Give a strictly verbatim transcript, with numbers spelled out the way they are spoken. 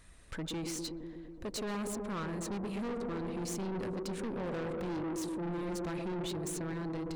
produced. But to our surprise, we beheld one who seemed of a different order of beings from those by whom she was surrounded.